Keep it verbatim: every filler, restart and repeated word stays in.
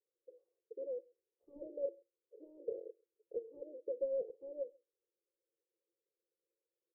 you know, how to make candles, or how to develop, how to